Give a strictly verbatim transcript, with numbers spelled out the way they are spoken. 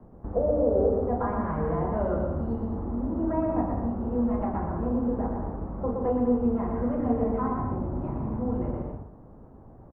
โอ้จะตายหายแล้วเธออีนี่แม่แบบอีอีงานกับต่างประเทศนี่คือแบบสุดตีจริงๆอ่ะคือไม่เคยเจอชาติเป็นอย่างเงี้ยพูดเลย